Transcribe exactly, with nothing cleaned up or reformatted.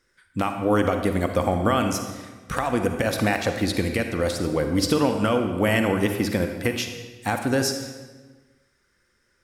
not worry about giving up the home runs, probably the best matchup he's going to get the rest of the way. We still don't know when or if he's going to pitch after this.